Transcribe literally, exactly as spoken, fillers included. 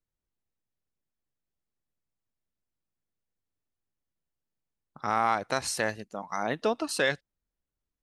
Ah, tá certo então. Ah, então tá certo.